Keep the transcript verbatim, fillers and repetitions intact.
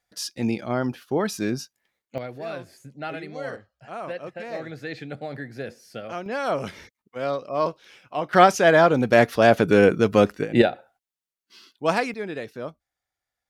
in the armed forces. Oh, I was. Phil, Not anymore. Oh, that, okay. That organization no longer exists. So. Oh, no. Well, I'll I'll cross that out on the back flap of the, the book then. Yeah. Well, how you doing today, Phil?